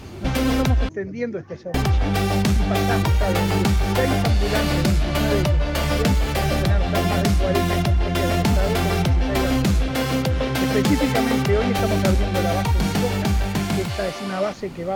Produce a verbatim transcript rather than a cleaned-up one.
Nosotros estamos atendiendo este servicio y pasamos a dieciséis ambulantes veintinueve de tener más de cuarenta estrategias del Estado con dieciséis. Específicamente hoy estamos abriendo la base de Boca, que esta es una base que va